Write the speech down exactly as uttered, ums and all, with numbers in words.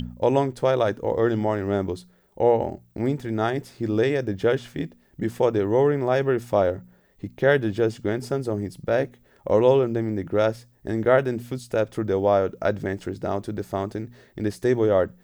or long twilight or early morning rambles, or wintry nights he lay at the judge's feet before the roaring library fire. He carried the judge's grandsons on his back, or lulled them in the grass, and guarded footsteps through the wild adventures down to the fountain in the stable yard,